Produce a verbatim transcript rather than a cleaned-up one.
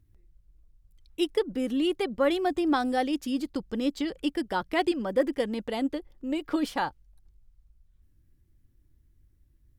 इक बिरली ते बड़ी मती मंग आह्‌ली चीज तुप्पने च इक गाह्कै दी मदद करने परैंत्त में खुश हा।